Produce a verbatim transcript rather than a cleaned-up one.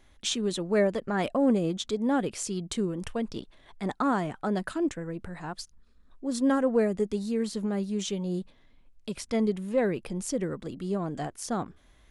She was aware that my own age did not exceed two and twenty, and I, on the contrary perhaps, was not aware that the years of my Eugenie extended very considerably beyond that sum.